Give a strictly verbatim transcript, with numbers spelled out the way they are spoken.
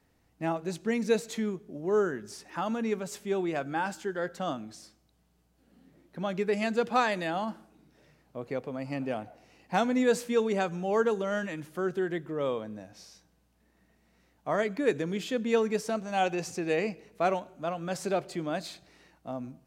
Now, this brings us to words. How many of us feel we have mastered our tongues? Come on, get the hands up high now. Okay, I'll put my hand down. How many of us feel we have more to learn and further to grow in this? All right, good. Then we should be able to get something out of this today, if I don't, if I don't mess it up too much. Um,